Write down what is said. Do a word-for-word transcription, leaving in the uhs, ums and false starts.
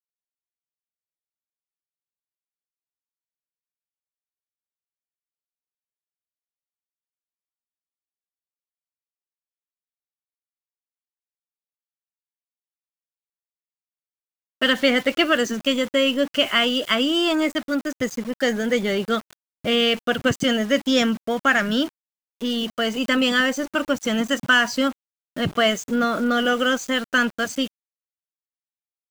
Pero fíjate que por eso es que yo te digo que ahí, ahí en ese punto específico es donde yo digo, eh, por cuestiones de tiempo para mí, y pues y también a veces por cuestiones de espacio, eh, pues no, no logro ser tanto así